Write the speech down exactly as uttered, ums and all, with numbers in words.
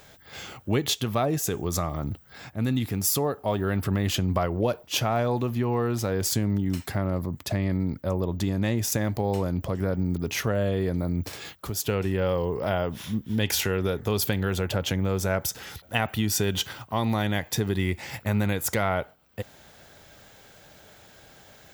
which device it was on, and then you can sort all your information by what child of yours. I assume you kind of obtain a little D N A sample and plug that into the tray, and then Qustodio uh, makes sure that those fingers are touching those apps, app usage, online activity, and then it's got